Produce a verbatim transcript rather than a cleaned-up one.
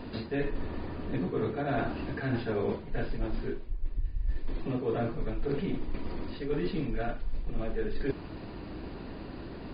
そして心から感謝をいたします。この講談交換の時、主ご自身がこの交わりを祝福